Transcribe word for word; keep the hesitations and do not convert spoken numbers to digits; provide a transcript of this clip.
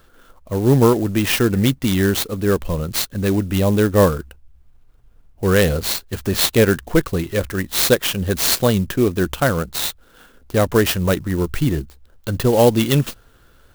A rumor would be sure to meet the ears of their opponents, and they would be on their guard. Whereas, if they scattered quickly after each section had slain two of their tyrants, the operation might be repeated until all the inf